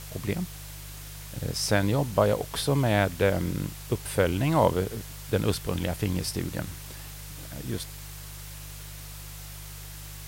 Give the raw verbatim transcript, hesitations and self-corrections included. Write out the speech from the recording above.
problem. Sen jobbar jag också med uppföljning av den ursprungliga fingerstudien. Just